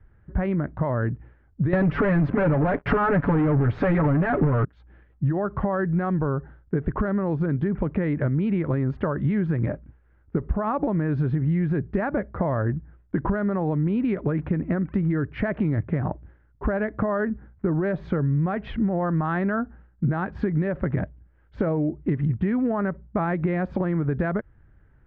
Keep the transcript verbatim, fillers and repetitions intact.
payment card, then transmit electronically over cellular networks your card number that the criminals then duplicate immediately and start using it. The problem is, is if you use a debit card, the criminal immediately can empty your checking account. Credit card, the risks are much more minor, not significant. So if you do want to buy gasoline with a debit